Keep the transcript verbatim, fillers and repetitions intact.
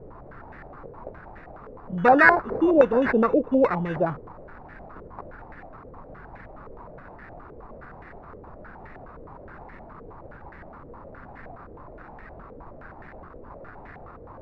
Bala shi ne ɗansu na uku a maza.